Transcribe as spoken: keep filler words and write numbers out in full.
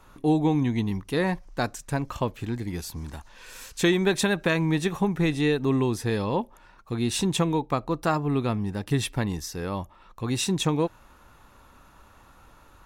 오공육이 님께 따뜻한 커피를 드리겠습니다. 저희 인백션의 백뮤직 홈페이지에 놀러오세요. 거기 신청곡 받고 따블로 갑니다. 게시판이 있어요. 거기 신청곡